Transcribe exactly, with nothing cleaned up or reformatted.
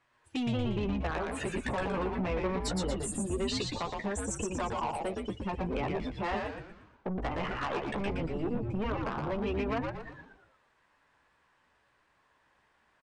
Vielen lieben Dank für die tollen Rückmeldungen zum letzten Leadership-Podcast. Das ging um Aufrichtigkeit und Ehrlichkeit, um deine Haltung im Leben, dir und anderen gegenüber.